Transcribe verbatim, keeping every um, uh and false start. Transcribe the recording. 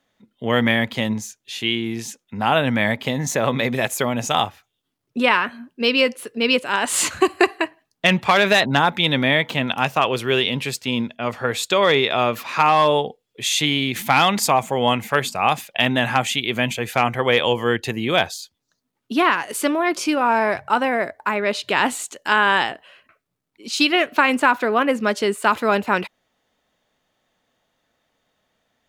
we're Americans. She's not an American, so maybe that's throwing us off. Yeah, maybe it's maybe it's us. And part of that not being American, I thought was really interesting of her story of how she found Software One first off, and then how she eventually found her way over to the U S. Yeah, similar to our other Irish guest, uh, she didn't find Software One as much as Software One found her.